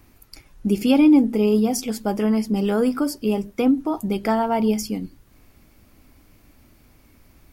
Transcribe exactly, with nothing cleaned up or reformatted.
Difieren entre ellas los patrones melódicos y el tempo de cada variación.